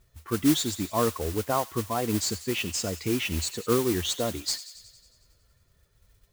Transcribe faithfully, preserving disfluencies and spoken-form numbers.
produces the article without providing sufficient citations to earlier studies.